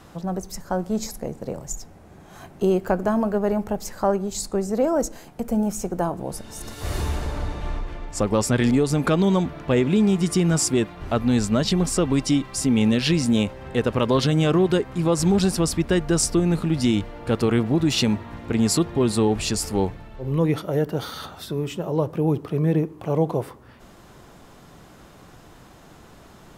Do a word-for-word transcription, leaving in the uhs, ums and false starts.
Должна быть психологическая зрелость. И когда мы говорим про психологическую зрелость, это не всегда возраст. Согласно религиозным канонам, появление детей на свет – одно из значимых событий в семейной жизни. Это продолжение рода и возможность воспитать достойных людей, которые в будущем принесут пользу обществу. В многих аятах Всевышний Аллах приводит примеры пророков.